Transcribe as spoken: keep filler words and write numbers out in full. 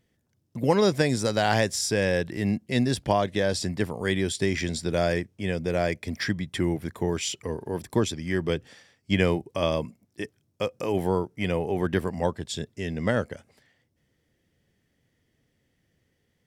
One of the things that I had said in, in this podcast and different radio stations that I, you know, that I contribute to over the course or, or over the course of the year, but, you know, um, it, uh, over, you know, over different markets in, in America.